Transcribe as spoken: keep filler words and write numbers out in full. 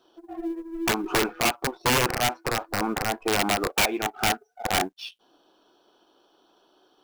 Con su olfato sigue el rastro hasta un rancho llamado Iron Hands Ranch.